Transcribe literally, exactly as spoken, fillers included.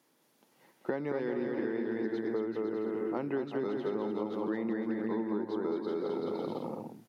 Granularity varies with exposure. Underexposed film looks grainier than overexposed film.